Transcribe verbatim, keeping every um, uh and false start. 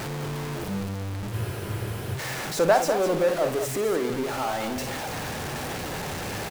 So that's a little bit of the theory behind